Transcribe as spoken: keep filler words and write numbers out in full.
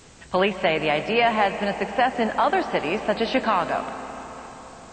Police say the idea has been a success in other cities such as Chicago.